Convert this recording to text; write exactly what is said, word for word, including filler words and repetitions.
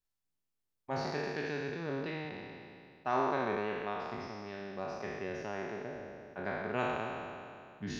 Masih kecil-kecil itu yang penting tahu kan bedanya plastik sama yang basket biasa itu kan agak berat. Bis